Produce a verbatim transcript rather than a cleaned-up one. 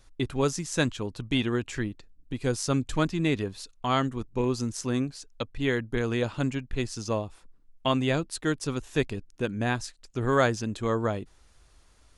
It was essential to beat a retreat, because some twenty natives, armed with bows and slings, appeared barely a hundred paces off, on the outskirts of a thicket that masked the horizon to our right.